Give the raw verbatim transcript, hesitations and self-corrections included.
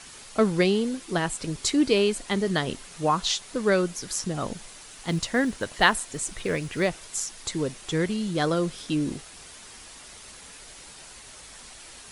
A rain lasting two days and a night washed the roads of snow and turned the fast-disappearing drifts to a dirty yellow hue.